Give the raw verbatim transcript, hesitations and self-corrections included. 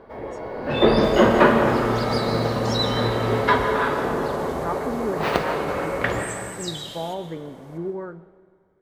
How can you involving your